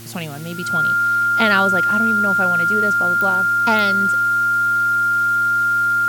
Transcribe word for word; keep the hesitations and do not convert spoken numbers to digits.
twenty-one, maybe twenty. And I was like, I don't even know if I want to do this, blah, blah, blah. And